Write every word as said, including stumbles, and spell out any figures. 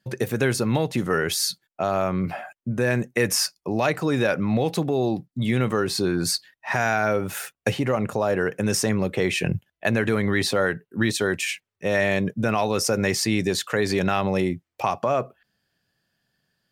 if there's a multiverse, um, then it's likely that multiple universes have a Hadron Collider in the same location, and they're doing research, research, and then all of a sudden they see this crazy anomaly pop up.